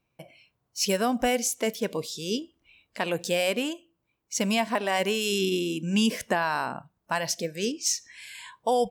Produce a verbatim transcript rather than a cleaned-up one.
Σχεδόν πέρσι τέτοια εποχή, καλοκαίρι, σε μια χαλαρή νύχτα Παρασκευής,